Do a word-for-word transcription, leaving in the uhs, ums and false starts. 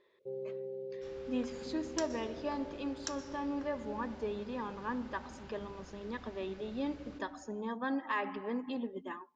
Di tefsut taberkant, imsulta n udabu addayri nɣan ddeqs n yilemẓiyen iqbayliyen, ddeqs-nniḍen ɛeyyben i lebda.